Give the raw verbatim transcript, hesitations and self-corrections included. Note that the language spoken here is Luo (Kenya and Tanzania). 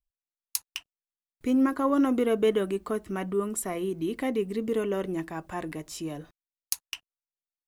Piny makawuono biro bedo gi koth maduong' saidi ka digri biro lor nyaka apar gachiel.